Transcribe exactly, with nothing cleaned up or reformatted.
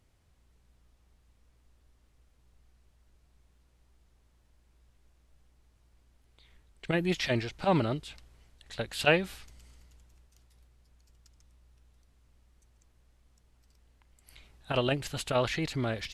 To make these changes permanent, click Save. Add a link to the style sheet in my H T M L